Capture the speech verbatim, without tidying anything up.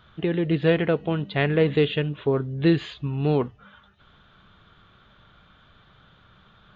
Eventually decided upon channelization for this mode.